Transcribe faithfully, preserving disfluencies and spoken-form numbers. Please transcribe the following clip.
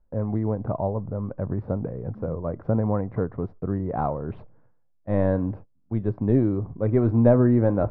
and we went to all of them every Sunday. And so, like, Sunday morning church was three hours, and we just knew, like, it was never even a